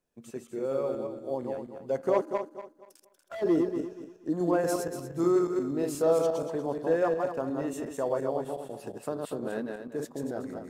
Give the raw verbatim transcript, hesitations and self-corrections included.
secteur en lien. D'accord? Allez, il nous reste deux messages complémentaires à terminer ces clairvoyances en cette fin de semaine. Qu'est-ce qu'on arrive?